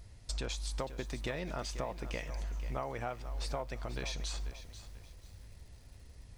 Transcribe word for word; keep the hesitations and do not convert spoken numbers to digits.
Just stop it again and start again. Now we have starting conditions.